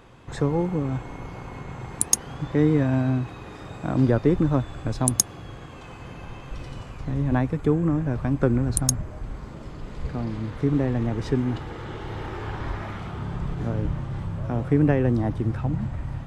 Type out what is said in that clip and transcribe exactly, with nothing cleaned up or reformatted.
số cái uh, ông già tiết nữa thôi là xong. Cái hồi nãy các chú nói là khoảng tuần nữa là xong. Còn phía bên đây là nhà vệ sinh, rồi à, phía bên đây là nhà truyền thống.